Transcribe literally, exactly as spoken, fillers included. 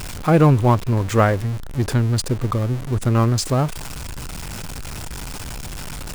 "I don't want no driving," returned Mister Peggotty, with an honest laugh.